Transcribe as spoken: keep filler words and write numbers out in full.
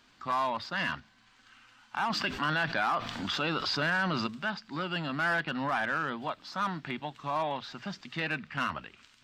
call Sam. I'll stick my neck out and say that Sam is the best living American writer of what some people call sophisticated comedy.